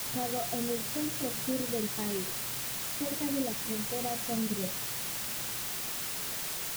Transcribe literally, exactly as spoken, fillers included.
ubicado en el centro-sur del país, cerca de la frontera con Grecia.